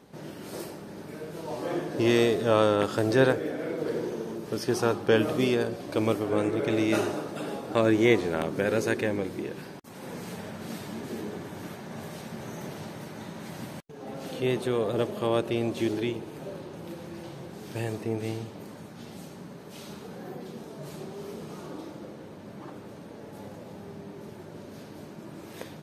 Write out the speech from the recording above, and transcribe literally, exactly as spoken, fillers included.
ये खंजर है, उसके साथ बेल्ट भी है कमर पे बांधने के लिए, और ये जनाब प्यारा सा कैमल भी है। ये जो अरब ख़वातीन ज्वेलरी पहनती थी,